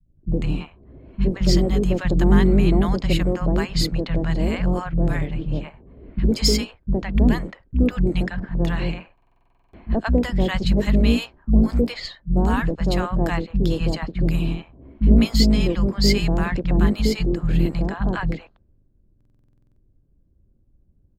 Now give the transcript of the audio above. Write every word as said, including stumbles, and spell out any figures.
थे। विल्सन नदी वर्तमान में नौ दशमलव बाईस मीटर पर है और बढ़ रही है, जिससे तटबंध टूटने का खतरा है। अब तक राज्य भर में उनतीस बाढ़ बचाव कार्य किए जा चुके हैं। मिन्स ने लोगों से बाढ़ के पानी से दूर रहने का आग्रह